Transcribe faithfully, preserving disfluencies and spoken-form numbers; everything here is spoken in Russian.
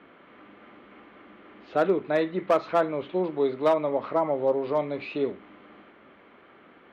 салют найди пасхальную службу из главного храма вооруженных сил